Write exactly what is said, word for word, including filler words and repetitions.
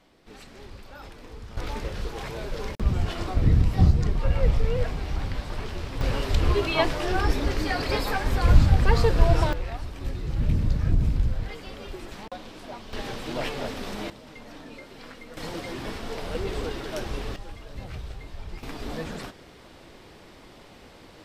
Привет. Саша дома.